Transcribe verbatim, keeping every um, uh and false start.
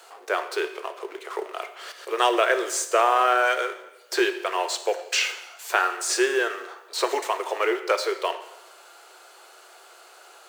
den typen av publikationer. Och den allra äldsta typen av sportfanzine som fortfarande kommer ut dessutom